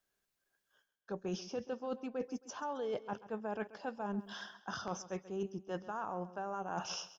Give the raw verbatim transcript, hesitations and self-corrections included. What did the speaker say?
Gobeithio dy fod di wedi talu ar gyfer y cyfan achos fe gei di dy ddal fel arall.